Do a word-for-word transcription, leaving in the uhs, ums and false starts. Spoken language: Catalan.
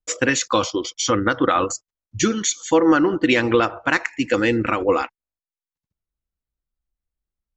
tres cossos són naturals, junts formen un triangle pràcticament regular.